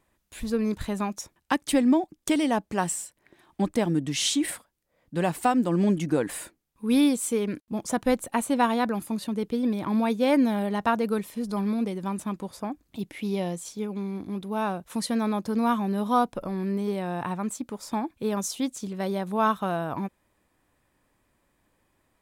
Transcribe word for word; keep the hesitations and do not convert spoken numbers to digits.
plus omniprésente. Actuellement, quelle est la place, en termes de chiffres, de la femme dans le monde du golf ? Oui, c'est, bon, ça peut être assez variable en fonction des pays, mais en moyenne, euh, la part des golfeuses dans le monde est de vingt-cinq pour cent. Et puis, euh, si on, on doit fonctionner en entonnoir en Europe, on est euh, à vingt-six pour cent. Et ensuite, il va y avoir... Euh, en